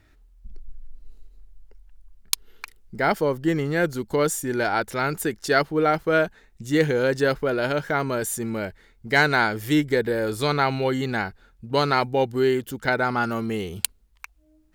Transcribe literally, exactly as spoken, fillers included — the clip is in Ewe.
Gulf of Guinea nye dukɔ si le Atlantic tsiaƒu la ƒe dzieheɣedzeƒe le xexea me si me Ghana vi geɖe zɔna mɔ yina gbɔna bɔbɔe tukaɖamanɔmee.